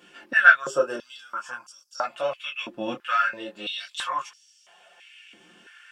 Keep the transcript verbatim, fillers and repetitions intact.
Nell'agosto del millenovecentottantotto, dopo otto anni di atroci